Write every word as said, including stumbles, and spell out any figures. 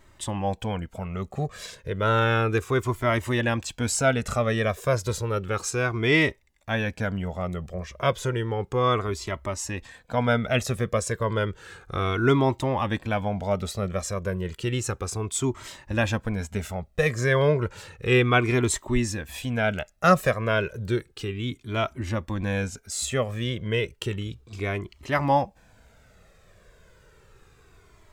son menton et lui prendre le coup, et ben des fois il faut faire, il faut y aller un petit peu sale et travailler la face de son adversaire, mais Ayaka Miura ne bronche absolument pas, elle réussit à passer quand même, elle se fait passer quand même euh, le menton avec l'avant-bras de son adversaire Danielle Kelly, ça passe en dessous, la japonaise défend pecs et ongles, et malgré le squeeze final infernal de Kelly, la japonaise survit, mais Kelly gagne clairement.